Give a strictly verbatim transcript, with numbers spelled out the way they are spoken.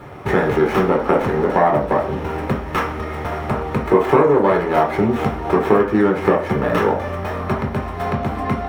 transition by pressing the bottom button. For further lighting options, refer to your instruction manual.